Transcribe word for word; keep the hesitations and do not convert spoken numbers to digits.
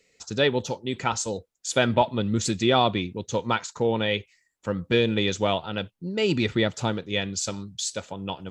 Today, we'll talk Newcastle, Sven Botman, Moussa Diaby. We'll talk Max Cornet from Burnley as well. And uh, maybe if we have time at the end, some stuff on Nottingham